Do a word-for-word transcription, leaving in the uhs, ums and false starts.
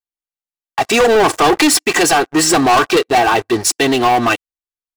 I feel more focused because I, this is a market that I've been spending all my